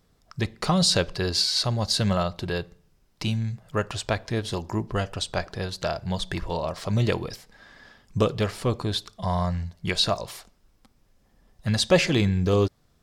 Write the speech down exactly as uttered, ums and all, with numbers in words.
The concept is somewhat similar to the team retrospectives or group retrospectives that most people are familiar with, but they're focused on yourself. And especially in those